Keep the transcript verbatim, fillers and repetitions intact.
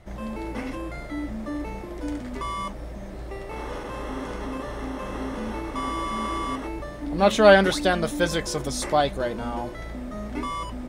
I'm not sure I understand the physics of the spike right now.